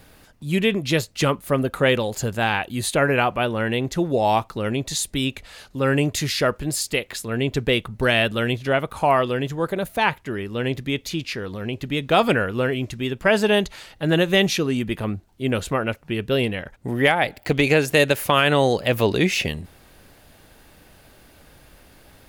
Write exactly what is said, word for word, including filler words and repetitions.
You didn't just jump from the cradle to that. You started out by learning to walk, learning to speak, learning to sharpen sticks, learning to bake bread, learning to drive a car, learning to work in a factory, learning to be a teacher, learning to be a governor, learning to be the president, and then eventually you become, you know, smart enough to be a billionaire. Right, because they're the final evolution.